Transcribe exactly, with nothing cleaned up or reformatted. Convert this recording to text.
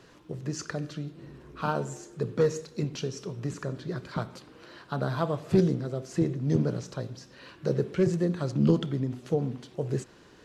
of this country has the best interest of this country at heart. And I have a feeling, as I've said numerous times, that the president has not been informed of this.